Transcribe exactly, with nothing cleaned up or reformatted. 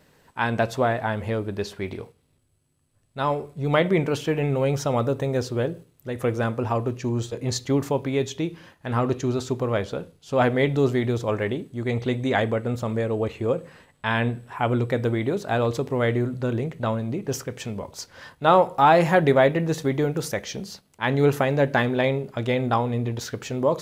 and that's why I'm here with this video. Now you might be interested in knowing some other thing as well, like for example how to choose the institute for PhD and how to choose a supervisor. So I made those videos already. You can click the I button somewhere over here and have a look at the videos. I'll also provide you the link down in the description box. Now I have divided this video into sections, and you will find the timeline again down in the description box.